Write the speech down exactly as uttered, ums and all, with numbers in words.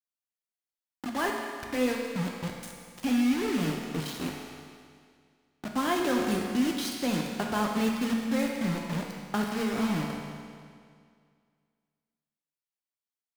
What prayer sentence can you make this year? Why don't you each think about making a prayer commitment of your own?